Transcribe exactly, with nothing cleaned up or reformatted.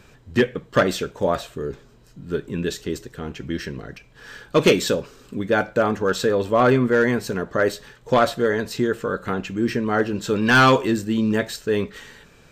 price or cost for the, in this case, the contribution margin. Okay, so we got down to our sales volume variance and our price cost variance here for our contribution margin. So now is the next thing.